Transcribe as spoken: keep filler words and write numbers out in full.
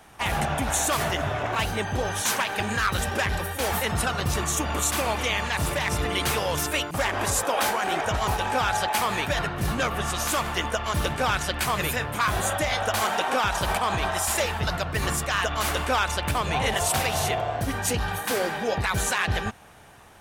Do something, lightning bolt, striking knowledge back and forth. Intelligence, superstorm, damn, that's faster than yours. Fake rappers start running, the undergods are coming. Better be nervous or something, the undergods are coming. If hip-hop is dead, the undergods are coming. To save it, look up in the sky, the undergods are coming. In a spaceship, we take you for a walk outside the